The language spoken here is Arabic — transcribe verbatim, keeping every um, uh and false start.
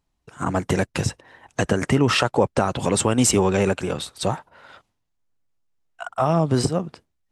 عملت لك كذا، قتلت له الشكوى بتاعته، خلاص هو نسي هو جاي لك ليه اصلا، صح؟ اه بالظبط.